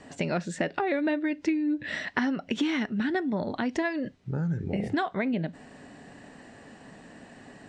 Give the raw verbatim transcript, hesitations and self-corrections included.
I think I also said, I remember it too. Um, yeah, Manimal. I don't... Manimal. It's not ringing a...